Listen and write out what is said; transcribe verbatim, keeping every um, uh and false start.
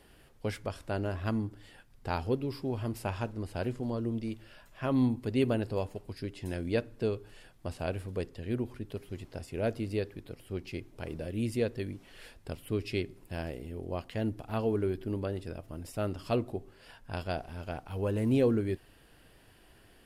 خوشبختانه هم تعهد وشو، هم ساحت مصارف معلوم دي، هم په دې باندې توافق وشو چې نوعیت مصارف باید تغییر وکړي تر څو چې تاثیرات یې زیات وي، تر څو چې پایداري زیاته وي، تر څو چې واقعا په هغه اولویتونو باندې چې د افغانستان د خلکو هغه هغه اولني اولویت